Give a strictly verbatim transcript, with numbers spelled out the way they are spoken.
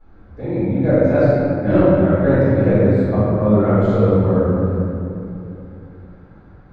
Dang, you got tested. Now, now, granted, we had his other other episodes where